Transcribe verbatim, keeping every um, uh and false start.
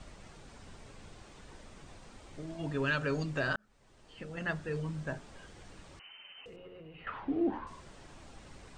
Uh, qué buena pregunta. Qué buena pregunta. Eh, uh,